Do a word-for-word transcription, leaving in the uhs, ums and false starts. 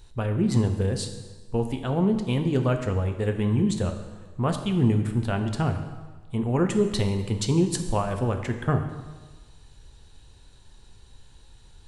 By reason of this, both the element and the electrolyte that have been used up must be renewed from time to time in order to obtain a continued supply of electric current.